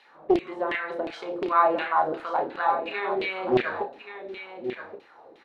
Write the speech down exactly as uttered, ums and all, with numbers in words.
designers like Shea Kawhi and model for like Black Pyramid, you know, Pyramid, you know.